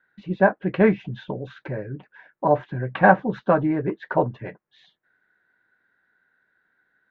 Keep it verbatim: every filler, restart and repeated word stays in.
its application source code after a careful study of its contents.